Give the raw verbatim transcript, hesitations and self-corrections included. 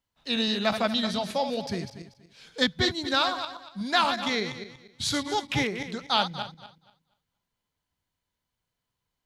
Et les, la famille, les enfants montaient. Et Pénina narguait, se moquait de Anne.